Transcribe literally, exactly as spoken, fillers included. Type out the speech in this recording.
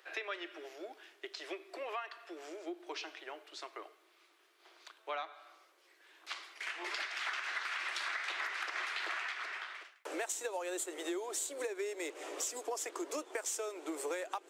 témoigner pour vous et qui vont convaincre pour vous vos prochains clients, tout simplement. Voilà. Merci d'avoir regardé cette vidéo. Si vous l'avez aimé, si vous pensez que d'autres personnes devraient apprendre